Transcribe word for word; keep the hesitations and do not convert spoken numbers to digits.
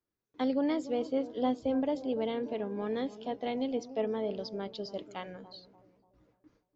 Algunas veces las hembras liberan feromonas que atraen el esperma de los machos cercanos.